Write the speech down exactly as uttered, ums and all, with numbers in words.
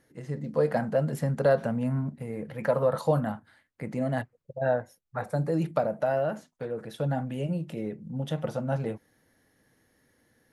Ese tipo de cantantes entra también eh, Ricardo Arjona, que tiene unas letras bastante disparatadas, pero que suenan bien y que muchas personas les